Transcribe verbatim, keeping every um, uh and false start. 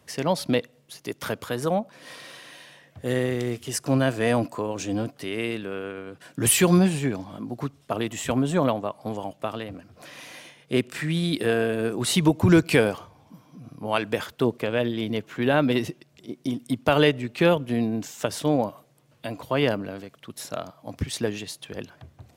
excellence, mais c'était très présent. Et qu'est-ce qu'on avait encore? J'ai noté le, le sur-mesure. Beaucoup parlé du sur-mesure, là on va, on va en reparler même. Et puis euh, aussi beaucoup le cœur. Bon, Alberto Cavalli n'est plus là, mais il, il parlait du cœur d'une façon incroyable, avec toute ça, en plus la gestuelle.